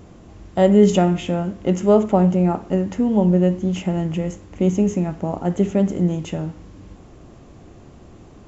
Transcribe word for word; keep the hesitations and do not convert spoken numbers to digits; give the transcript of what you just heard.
At this juncture, it's worth pointing out that the two mobility challenges facing Singapore are different in nature.